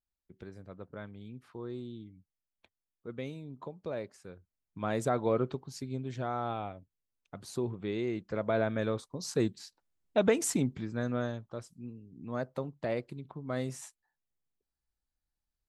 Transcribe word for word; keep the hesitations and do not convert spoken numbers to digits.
apresentada para mim foi, foi bem complexa. Mas agora eu estou conseguindo já absorver e trabalhar melhor os conceitos. É bem simples, né? Não é, tá- não é tão técnico, mas